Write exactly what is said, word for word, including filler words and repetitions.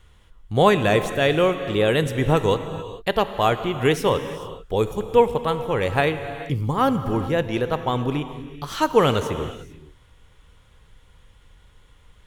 মই লাইফষ্টাইলৰ ক্লিয়াৰেন্স বিভাগত এটা পাৰ্টি ড্ৰেচত পঁইসত্তৰ শতাংশ ৰেহাইৰ ইমান বঢ়িয়া ডিল এটা পাম বুলি আশা কৰা নাছিলোঁ।